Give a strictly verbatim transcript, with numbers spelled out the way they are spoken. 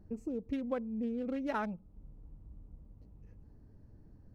หนังสือพิมพ์วันนี้หรือยัง